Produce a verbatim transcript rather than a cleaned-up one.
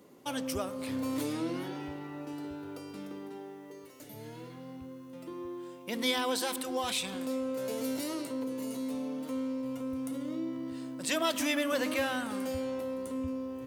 On a drunk in the hours after washing, until my dreaming with a gun